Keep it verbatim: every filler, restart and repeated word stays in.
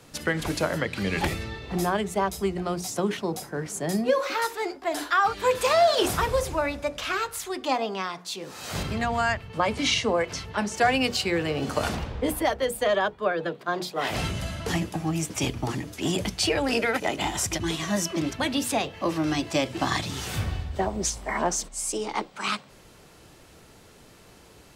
Springs Retirement Community. I'm not exactly the most social person. You haven't been out for days. I was worried the cats were getting at you. You know what? Life is short. I'm starting a cheerleading club. Is that the setup or the punchline? I always did want to be a cheerleader. I asked my husband. What'd he say? Over my dead body. That was fast. See you at practice.